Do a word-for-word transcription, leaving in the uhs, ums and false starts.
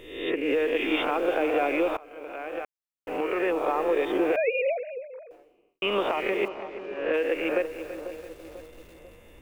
शाद बताई जा रही है और मोटरवे हुकाम और रेस्क्यू तीन मुसाफिर तकरीबन